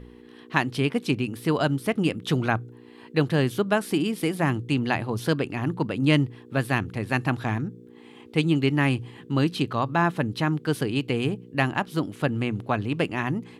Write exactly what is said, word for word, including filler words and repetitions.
hạn chế các chỉ định siêu âm xét nghiệm trùng lặp, đồng thời giúp bác sĩ dễ dàng tìm lại hồ sơ bệnh án của bệnh nhân và giảm thời gian thăm khám. Thế nhưng đến nay mới chỉ có ba phần trăm cơ sở y tế đang áp dụng phần mềm quản lý bệnh án